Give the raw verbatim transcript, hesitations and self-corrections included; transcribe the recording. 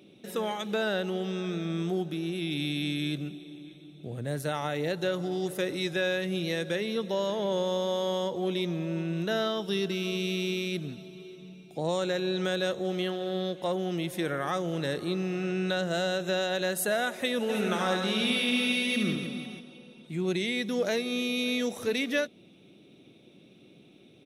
ثعبان مبين ونزع يده فإذا هي بيضاء للناظرين قال الملأ من قوم فرعون إن هذا لساحر عليم يريد أن يخرج